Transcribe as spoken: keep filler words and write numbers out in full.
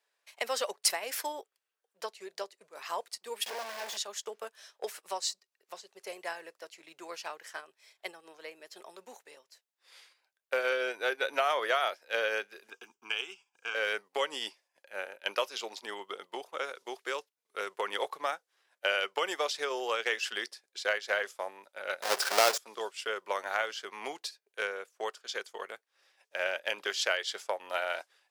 En was er ook twijfel dat u dat überhaupt Doris Belangenhuizen zou stoppen? Of was, was het meteen duidelijk dat jullie door zouden gaan en dan alleen met een ander boegbeeld? Uh, nou ja, uh, nee. Uh, Bonnie, uh, en dat is ons nieuwe boeg, uh, boegbeeld, uh, Bonnie Okkema. Uh, Bonnie was heel uh, resoluut. Zij zei van uh, het geluid van Doris Belangenhuizen moet uh, voortgezet worden. Uh, en dus zei ze van uh,